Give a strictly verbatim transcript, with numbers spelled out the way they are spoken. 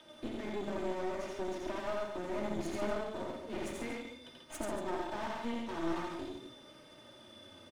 pero frustrado, fue denunciado por este salvataje a Aggie.